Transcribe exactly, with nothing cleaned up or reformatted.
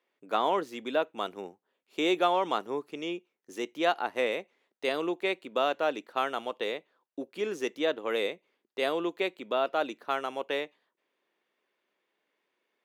গাঁৱৰ যিবিলাক মানুহ, সেই গাঁৱৰ মানুহখিনি যেতিয়া আহে, তেওঁলোকে কিবা এটা লিখাৰ নামতে উকিল যেতিয়া ধৰে, তেওঁলোকে কিবা এটা লিখাৰ নামতে